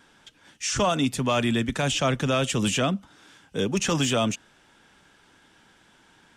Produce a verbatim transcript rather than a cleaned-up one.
Şu an itibariyle birkaç şarkı daha çalacağım. Ee, bu çalacağım